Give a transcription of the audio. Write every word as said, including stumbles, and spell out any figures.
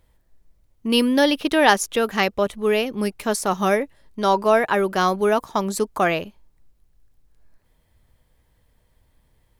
নিম্নলিখিত ৰাষ্ট্ৰীয় ঘাইপথবোৰে মুখ্য চহৰ, নগৰ আৰু গাঁওবোৰক সংযোগ কৰে।